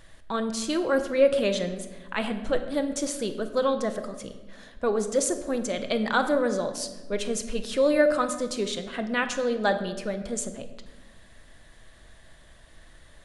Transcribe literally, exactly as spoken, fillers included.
On two or three occasions, I had put him to sleep with little difficulty, but was disappointed in other results which his peculiar constitution had naturally led me to anticipate.